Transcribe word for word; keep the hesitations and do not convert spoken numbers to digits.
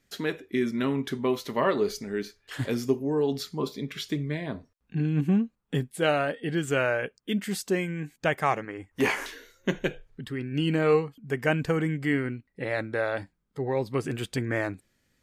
Smith is known to most of our listeners as the world's most interesting man. Mm-hmm. It's uh, it is a interesting dichotomy. Yeah. Between Nino, the gun-toting goon, and uh, the world's most interesting man.